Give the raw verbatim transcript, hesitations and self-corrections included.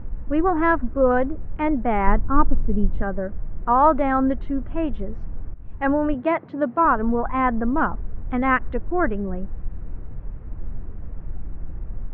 We will have good and bad opposite each other, all down the two pages, and when we get to the bottom we'll add them up and act accordingly.